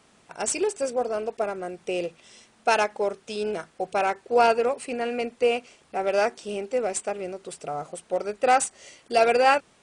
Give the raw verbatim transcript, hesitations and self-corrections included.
así lo estés bordando para mantel, para cortina o para cuadro, finalmente, la verdad, ¿quién te va a estar viendo tus trabajos por detrás? La verdad,